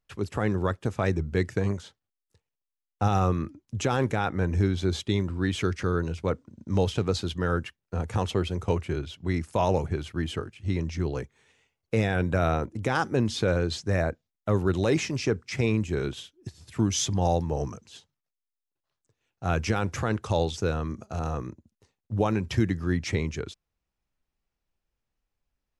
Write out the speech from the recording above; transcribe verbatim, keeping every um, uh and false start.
with trying to rectify the big things. Um, John Gottman, who's an esteemed researcher and is what most of us as marriage uh, counselors and coaches, we follow his research, he and Julie. And uh, Gottman says that a relationship changes through small moments. Uh, John Trent calls them um, one and two degree changes.